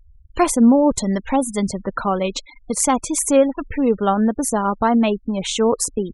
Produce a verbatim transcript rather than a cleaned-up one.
Professor Morton, the president of the college, had set his seal of approval on the bazaar by making a short speech.